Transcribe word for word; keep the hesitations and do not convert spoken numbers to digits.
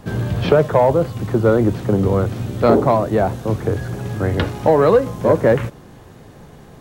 Should I call this? Because I think it's going to go in. Uh, call it, yeah. Okay, it's right here. Oh, really? Yeah. Okay.